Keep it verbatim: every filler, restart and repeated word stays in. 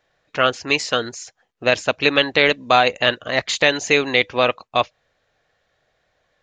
transmissions were supplemented by an extensive network of